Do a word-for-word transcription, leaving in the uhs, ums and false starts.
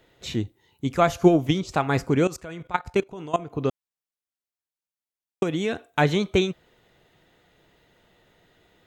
e que eu acho que o ouvinte está mais curioso, que é o impacto econômico do a gente tem